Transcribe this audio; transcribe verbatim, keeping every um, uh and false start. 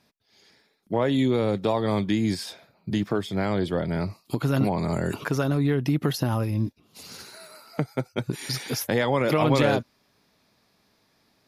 Why are you uh, dogging on D's D personalities right now? Well, because I know, because I know you're a D personality. And hey, I want to. I want to.